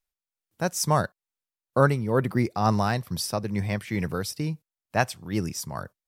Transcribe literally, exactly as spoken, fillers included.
That's smart. Earning your degree online from Southern New Hampshire University? That's really smart.